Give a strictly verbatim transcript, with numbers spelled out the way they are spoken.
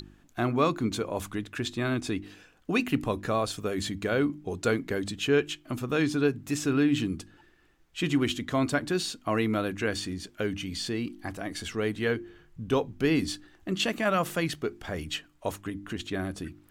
and welcome to Off-Grid Christianity, a weekly podcast for those who go or don't go to church and for those that are disillusioned. Should you wish to contact us, our email address is o g c at access radio dot biz, and check out our Facebook page, Off-Grid Christianity.